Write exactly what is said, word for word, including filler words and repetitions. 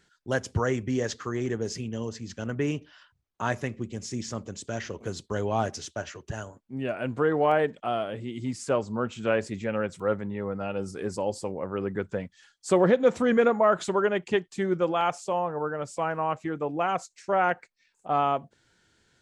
lets Bray be as creative as he knows he's going to be, I think we can see something special because Bray Wyatt's a special talent. Yeah, and Bray Wyatt, uh, he he sells merchandise, he generates revenue, and that is is also a really good thing. So we're hitting the three minute mark, so we're gonna kick to the last song, and we're gonna sign off here. The last track, uh,